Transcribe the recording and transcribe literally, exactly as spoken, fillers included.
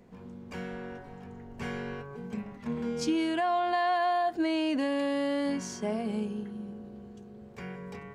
But you don't love me the same.